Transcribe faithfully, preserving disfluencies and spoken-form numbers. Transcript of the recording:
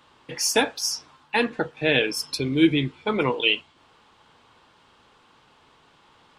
accepts and prepares to move in permanently.